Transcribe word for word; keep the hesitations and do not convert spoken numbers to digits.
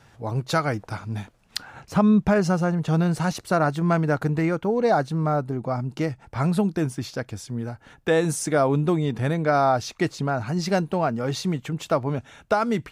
왕자가 있다. 네. 삼팔사사 님, 저는 마흔 살 아줌마입니다. 근데요, 또래 아줌마들과 함께 방송 댄스 시작했습니다. 댄스가 운동이 되는가 싶겠지만 한 시간 동안 열심히 춤추다 보면 땀이